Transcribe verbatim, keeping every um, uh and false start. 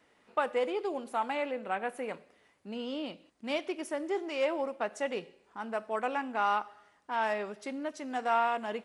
இப்ப தெரியுது உன் சமையலின் ரகசியம். நீ நேத்திக்கு செஞ்சிருந்தியே ஒரு பச்சடி, அந்த புடலங்காய் சின்ன சின்னதா நறுக்கி